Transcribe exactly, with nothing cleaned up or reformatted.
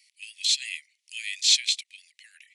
All the same, I insist upon the party.